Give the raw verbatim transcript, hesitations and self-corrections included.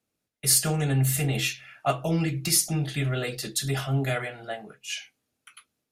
Estonian and Finnish are only distantly related to the Hungarian language.